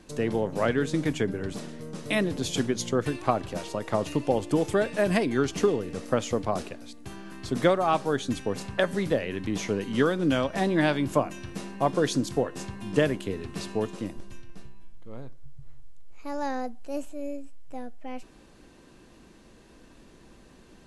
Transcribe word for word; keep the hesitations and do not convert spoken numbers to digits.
stable of writers and contributors, and it distributes terrific podcasts like College Football's Dual Threat and, hey, yours truly, the Press Row Podcast. So go to Operation Sports every day to be sure that you're in the know and you're having fun. Operation Sports, dedicated to sports gaming. Go ahead. Hello, this is the Press